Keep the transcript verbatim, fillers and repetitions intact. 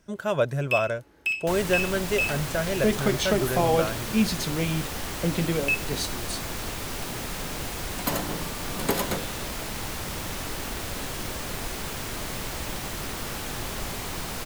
खां वधियल वार पोएं जनमनि जे अनचाहे लक्षणनि सां जुड़ियल हूंदा आहिनि। Easy to read and can do it at a distance.